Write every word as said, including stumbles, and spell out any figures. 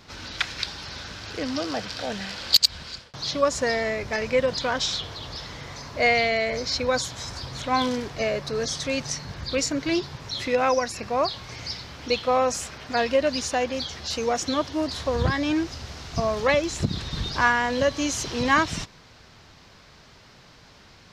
Es muy maricona. She was a galguero trash. Uh, she was thrown uh, to the street recently, a few hours ago, because Galguero decided she was not good for running or race, and that is enough